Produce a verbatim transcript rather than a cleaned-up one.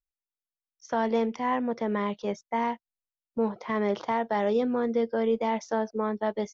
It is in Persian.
سالم‌تر، متمرکزتر، محتمل‌تر برای ماندگاری در سازمان و به